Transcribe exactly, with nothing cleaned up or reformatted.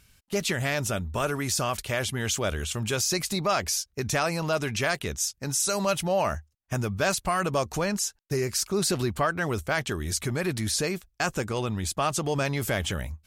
Get your hands on buttery soft cashmere sweaters from just sixty bucks, Italian leather jackets, and so much more. And the best part about Quince, they exclusively partner with factories committed to safe, ethical, and responsible manufacturing.